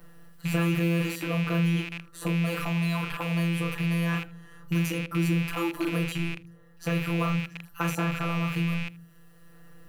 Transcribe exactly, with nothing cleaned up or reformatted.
जाय गैया श्रीलंकानि संनाय खावनायाव थावनाय जथायनाया मोनसे गोजोनथाव फोरमायथि जायखौ आं आसा खालामाखैमोन।